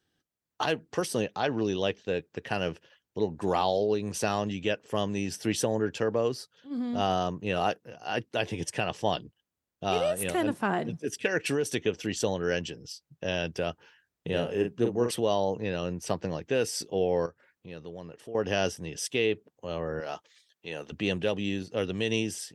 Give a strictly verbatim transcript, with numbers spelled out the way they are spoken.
I personally, I really like the the kind of little growling sound you get from these three cylinder turbos. Mm-hmm. Um, you know, I, I, I think it's kind of fun. Uh, it is you know, kind of fun. It's characteristic of three cylinder engines, and uh, you know, it, it works well, you know, in something like this, or you know, the one that Ford has in the Escape, or uh, you know, the B M Ws or the Minis.